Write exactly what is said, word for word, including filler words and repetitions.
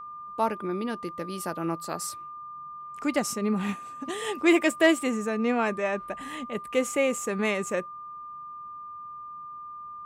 paarkümmend minutit ja viisad on otsas. Kuidas see niimoodi? Kuidas tõesti siis on niimoodi, et, et kes sees see mees, et